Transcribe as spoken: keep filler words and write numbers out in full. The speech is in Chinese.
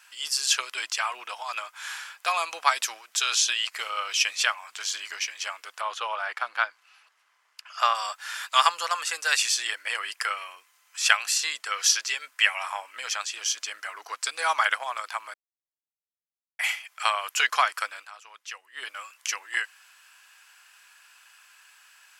移支车队加入的话呢，当然不排除这是一个选项啊，这是一个选项的，到时候来看看。呃，然后他们说他们现在其实也没有一个详细的时间表啦，哈，没有详细的时间表。如果真的要买的话呢，他们呃最快可能他说九月呢，九月。